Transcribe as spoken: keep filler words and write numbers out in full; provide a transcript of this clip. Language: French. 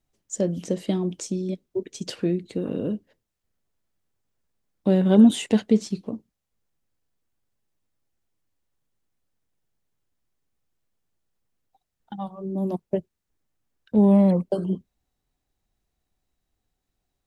Ça, ça fait un petit, un beau petit truc. euh, Ouais, vraiment super petit, quoi. Alors, non, non, pas, ouais, pas du